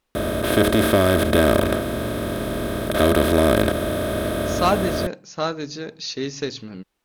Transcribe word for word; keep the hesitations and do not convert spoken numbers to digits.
fifty-five down. Out of line. Sadece sadece şeyi seçmem.